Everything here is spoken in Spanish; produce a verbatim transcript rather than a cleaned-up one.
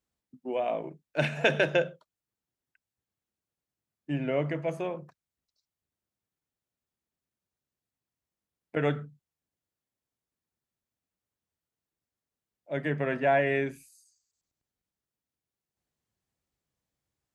Guau. ¿Y luego qué pasó? Pero, okey, pero ya es